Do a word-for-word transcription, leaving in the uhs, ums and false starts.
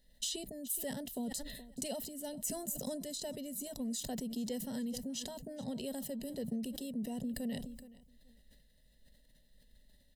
Schiedens Antwort, die auf die Sanktions- und Destabilisierungsstrategie der Vereinigten Staaten und ihrer Verbündeten gegeben werden könne.